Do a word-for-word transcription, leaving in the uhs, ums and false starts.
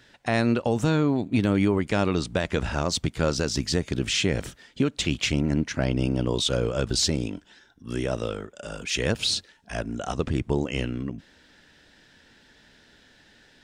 And although, you know, you're regarded as back of house because as executive chef, you're teaching and training and also overseeing the other uh, chefs and other people in